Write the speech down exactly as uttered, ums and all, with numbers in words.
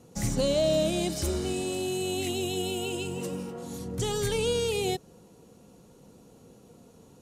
Saved me, delivered.